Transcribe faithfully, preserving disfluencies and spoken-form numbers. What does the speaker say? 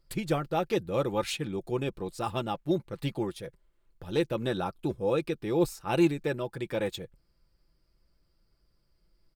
નથી જાણતા કે દર વર્ષે લોકોને પ્રોત્સાહન આપવું પ્રતિકૂળ છે, ભલે તમને લાગતું હોય કે તેઓ સારી રીતે નોકરી કરે છે.